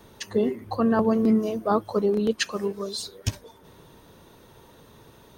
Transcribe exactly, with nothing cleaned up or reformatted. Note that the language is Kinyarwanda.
ko nabo nyene bakorewe iyicwa rubozo.